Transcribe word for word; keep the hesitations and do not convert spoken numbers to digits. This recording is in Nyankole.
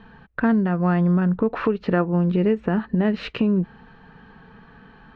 kandi na bwanyima nikwo kufurikira Bungyereza Nourish King